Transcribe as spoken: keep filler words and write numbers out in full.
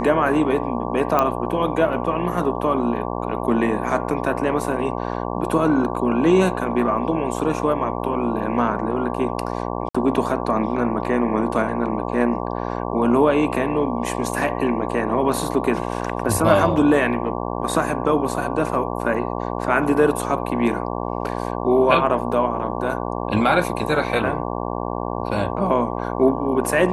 الجامعه دي بقيت بقيت اعرف بتوع الجامعه بتوع المعهد وبتوع ال- الكليه. حتى انت هتلاقي مثلا ايه، بتوع الكليه كان بيبقى عندهم عنصريه شويه مع بتوع المعهد، اللي يقول لك ايه انتوا جيتوا خدتوا عندنا المكان ومليتوا علينا المكان، واللي هو ايه كانه مش مستحق المكان، هو باصص له كده. بس انا الحمد اه لله يعني ب- بصاحب ده وبصاحب ده، ف... ف... فعندي دايره صحاب كبيره، حلو. واعرف ده واعرف ده. المعارف الكتيرة حلوة. فاهم. فاهم. اه وب- وبتساعدني